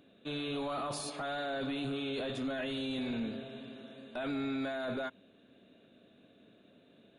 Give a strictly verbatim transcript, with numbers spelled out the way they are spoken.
وأصحابه أجمعين. أما بعد.